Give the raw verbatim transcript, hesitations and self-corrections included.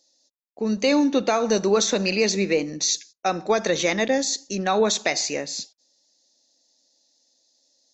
Conté un total de dues famílies vivents, amb quatre gèneres i nou espècies.